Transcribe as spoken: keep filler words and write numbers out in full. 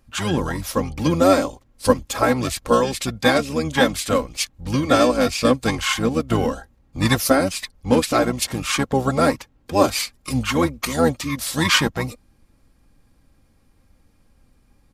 Jewelry from Blue Nile. From timeless pearls to dazzling gemstones, Blue Nile has something she'll adore. Need it fast? Most items can ship overnight. Plus, enjoy guaranteed free shipping